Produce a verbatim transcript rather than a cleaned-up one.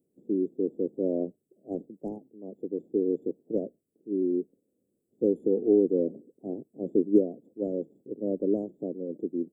sees this as, a, as that much of a serious a threat to social order uh, as of yet, whereas uh, the last time we interviewed